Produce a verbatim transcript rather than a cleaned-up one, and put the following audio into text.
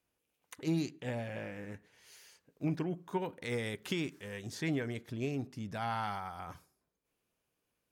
E eh, un trucco è che eh, insegno ai miei clienti da